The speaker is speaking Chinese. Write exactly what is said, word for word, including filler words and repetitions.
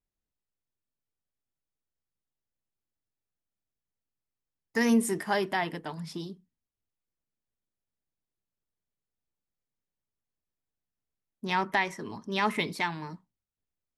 对，你只可以带一个东西，你要带什么？你要选项吗？